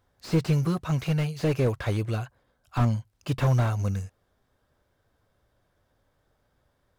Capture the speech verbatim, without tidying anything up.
जेथिंबो फांथेनाय जायगायाव थायोब्ला आं गिथावना मोनो।